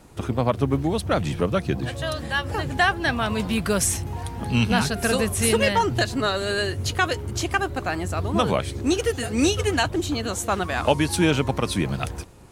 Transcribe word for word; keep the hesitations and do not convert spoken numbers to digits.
To chyba warto by było sprawdzić, prawda, kiedyś? Znaczy od dawnych dawna mamy bigos. Mhm. Nasze tradycyjne. W sumie pan też no, ciekawe, ciekawe pytanie zadał. No, no właśnie. Nigdy, nigdy nad tym się nie zastanawiałam. Obiecuję, że popracujemy nad tym.